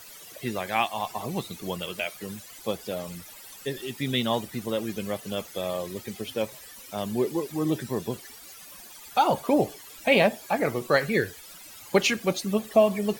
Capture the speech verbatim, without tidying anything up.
he's like, I, I, I wasn't the one that was after him. But um, if, if you mean all the people that we've been roughing up uh, looking for stuff, um, we're, we're we're looking for a book. Oh, cool. Hey, I, I got a book right here. What's your What's the book called you're looking